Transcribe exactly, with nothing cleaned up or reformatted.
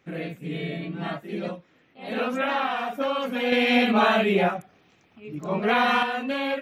recién nacido en los brazos de María y con grande